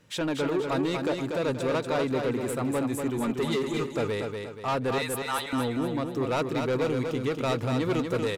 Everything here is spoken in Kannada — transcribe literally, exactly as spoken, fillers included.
ಕ್ಷಣಗಳು ಅನೇಕ ಇತರ ಜ್ವರ ಕಾಯಿಲೆಗಳಿಗೆ ಸಂಬಂಧಿಸಿರುವಂತೆಯೇ ಇರುತ್ತವೆ. ಆದರೆ ಸ್ನಾಯು ನೋವು ಮತ್ತು ರಾತ್ರಿ ಬೆವರುವಿಕೆಗೆ ಪ್ರಾಧಾನ್ಯವಿರುತ್ತದೆ.